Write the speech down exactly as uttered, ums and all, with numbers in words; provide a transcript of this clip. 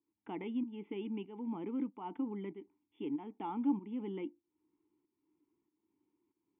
கடையின் இசை மிகவும் அருவருப்பாக உள்ளது. என்னால் தாங்க முடியவில்லை.